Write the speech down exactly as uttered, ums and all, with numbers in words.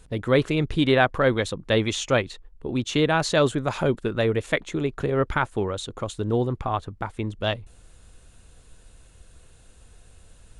They greatly impeded our progress up Davis Strait, but we cheered ourselves with the hope that they would effectually clear a path for us across the northern part of Baffin's Bay.